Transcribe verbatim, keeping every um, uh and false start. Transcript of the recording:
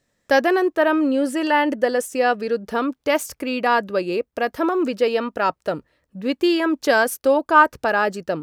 तदनन्तरं न्यूज़िलेण्ड् दलस्य विरुद्धं टेस्ट् क्रीडाद्वये प्रथमं विजयं प्राप्तं, द्वितीयं च स्तोकात् पराजितम्।